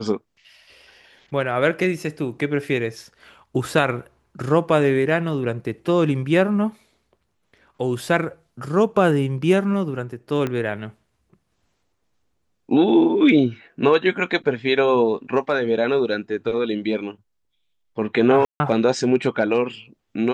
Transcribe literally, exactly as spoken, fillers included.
Eso. Bueno, a ver qué dices tú. ¿Qué prefieres? ¿Usar ropa de verano durante todo el invierno o usar ropa de invierno durante todo el verano? Uy, no, yo creo que prefiero ropa de verano durante todo el invierno, porque no, Ah, cuando hace mucho calor, no